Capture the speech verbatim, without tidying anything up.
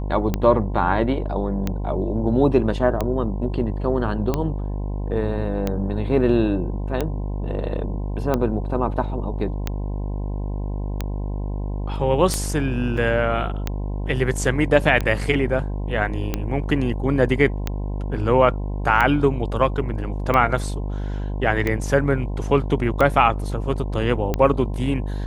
او الضرب عادي او او جمود المشاعر عموما ممكن يتكون عندهم من غير الفهم بسبب المجتمع بتاعهم او كده. هو بص اللي بتسميه دافع داخلي ده يعني ممكن يكون نتيجة اللي هو تعلم متراكم من المجتمع نفسه. يعني الإنسان من طفولته بيكافئ على التصرفات الطيبة، وبرضه الدين